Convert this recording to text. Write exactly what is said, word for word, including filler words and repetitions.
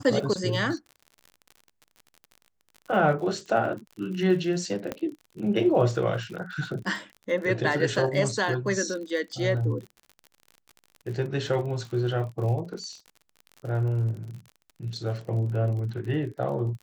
de várias cozinhar? coisas. Ah, gostar do dia a dia, assim, até que ninguém gosta, eu acho, né? É Eu tento verdade, deixar essa, algumas essa coisa coisas. do dia a dia é ah, dura. Eu tento deixar algumas coisas já prontas, pra não, não precisar ficar mudando muito ali e tal. Eu